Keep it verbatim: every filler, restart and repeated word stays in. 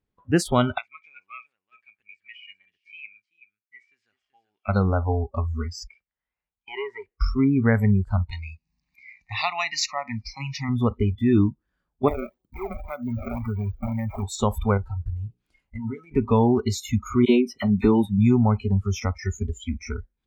This one, as much as I love the company's mission and the team, this is a whole other level of risk. It is a pre-revenue company. Now, how do I describe in plain terms what they do? Well, they describe themselves as a financial software company, and really the goal is to create and build new market infrastructure for the future.